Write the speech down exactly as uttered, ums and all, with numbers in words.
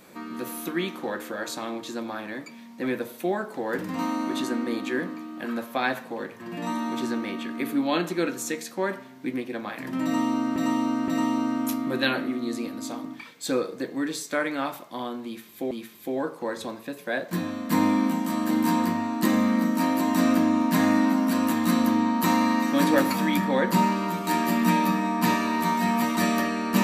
the three chord for our song, which is a minor. Then we have the four chord, which is a major, and the five chord, which is a major. If we wanted to go to the six chord, we'd make it a minor. But they're not even using it in the song. So that we're just starting off on the four, the four chord, so on the fifth fret. Going to our three chord.